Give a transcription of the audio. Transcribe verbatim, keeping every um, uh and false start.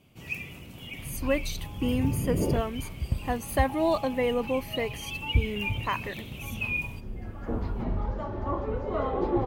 Switched beam systems have several available fixed beam patterns.